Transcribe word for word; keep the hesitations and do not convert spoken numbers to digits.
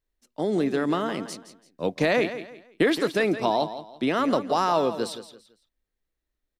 Only their minds. Okay. Here's the thing, Paul. Beyond the wow of this